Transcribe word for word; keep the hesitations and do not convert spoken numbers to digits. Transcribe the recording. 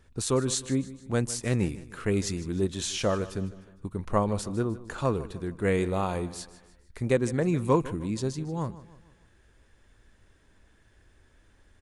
The sort of street whence any crazy religious charlatan who can promise a little color to their grey lives can get as many votaries as he wants.